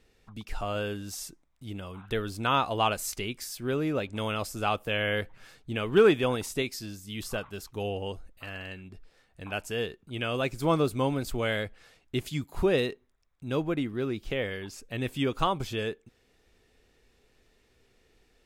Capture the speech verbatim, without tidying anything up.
because, you know, there was not a lot of stakes really, like no one else is out there, you know, really the only stakes is you set this goal and, and that's it, you know, like it's one of those moments where if you quit, nobody really cares. And if you accomplish it,